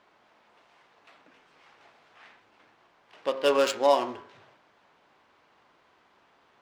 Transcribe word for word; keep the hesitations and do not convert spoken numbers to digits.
But there was one